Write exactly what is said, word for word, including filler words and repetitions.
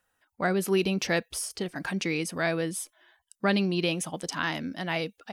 where I was leading trips to different countries, where I was running meetings all the time. And I, I